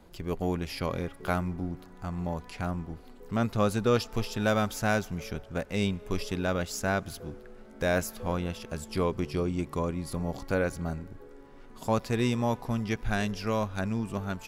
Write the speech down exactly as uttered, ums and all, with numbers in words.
که به قول شاعر غم بود اما کم بود. من تازه داشت پشت لبم سبز می شد و عین پشت لبش سبز بود. دستهایش از جابجایی گاریز و مختر از من بود. خاطره ما کنج پنج راه هنوز و همچنان